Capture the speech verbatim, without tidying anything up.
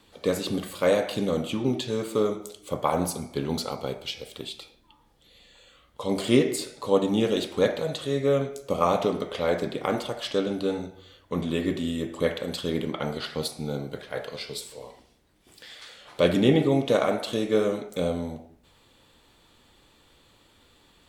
der sich mit freier Kinder- und Jugendhilfe, Verbands- und Bildungsarbeit beschäftigt. Konkret koordiniere ich Projektanträge, berate und begleite die Antragstellenden und lege die Projektanträge dem angeschlossenen Begleitausschuss vor. Bei Genehmigung der Anträge ähm,